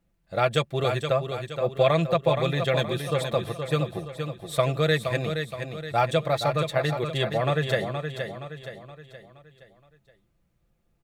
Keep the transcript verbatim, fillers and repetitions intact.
ରାଜପୁରୋହିତ ଓ ପରନ୍ତପ ବୋଲି ଜଣେ ବିଶ୍ୱସ୍ତ ଭୃତ୍ୟଙ୍କୁ ସଙ୍ଗରେ ଘେନି ରାଜପ୍ରାସାଦ ଛାଡ଼ି ଗୋଟିଏ ବଣରେ ଯାଇ